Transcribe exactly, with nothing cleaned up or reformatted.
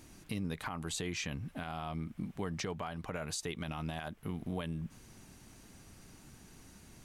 in the conversation, um, where Joe Biden put out a statement on that when